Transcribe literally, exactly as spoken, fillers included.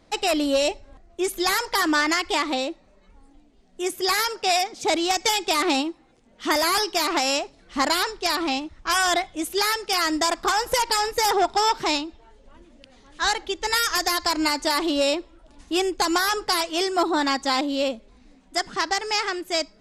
के लिए इस्लाम का माना क्या है, इस्लाम के शरीयतें क्या हैं, हलाल क्या है, हराम क्या है, और इस्लाम के अंदर कौन से कौन से हुकूक हैं और कितना अदा करना चाहिए, इन तमाम का इल्म होना चाहिए। जब खबर में हमसे